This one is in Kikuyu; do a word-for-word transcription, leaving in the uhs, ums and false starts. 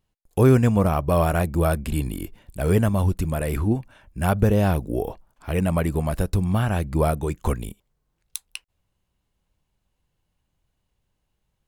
Ũyũ nĩ mũramba wa rangi wa ngirini na wĩna mahuti maraihu, na mbere yaguo harĩ na marigũ matatũ ma rangi wa ngoikoni.